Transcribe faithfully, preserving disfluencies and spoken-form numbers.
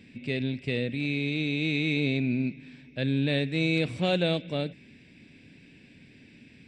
الكريم الذي خلقك